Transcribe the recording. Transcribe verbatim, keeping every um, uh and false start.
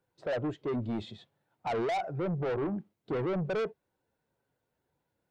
στρατούς και εγγύησεις. Αλλά δεν μπορούν και δεν πρέπει